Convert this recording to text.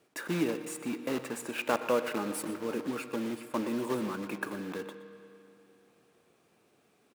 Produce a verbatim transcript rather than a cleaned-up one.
Trier ist die älteste Stadt Deutschlands und wurde ursprünglich von den Römern gegründet.